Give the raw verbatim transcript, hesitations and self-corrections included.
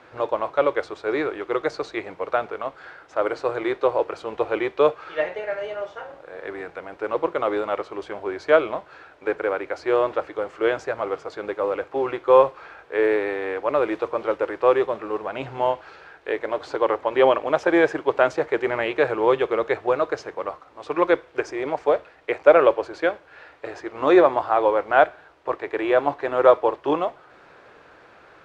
no conozca lo que ha sucedido. Yo creo que eso sí es importante, ¿no? Saber esos delitos o presuntos delitos. ¿Y la gente de Granadilla no lo sabe? Eh, evidentemente no, porque no ha habido una resolución judicial, ¿no? De prevaricación, tráfico de influencias, malversación de caudales públicos, eh, bueno, delitos contra el territorio, contra el urbanismo, eh, que no se correspondía. Bueno, una serie de circunstancias que tienen ahí que desde luego yo creo que es bueno que se conozcan. Nosotros lo que decidimos fue estar en la oposición, es decir, no íbamos a gobernar porque creíamos que no era oportuno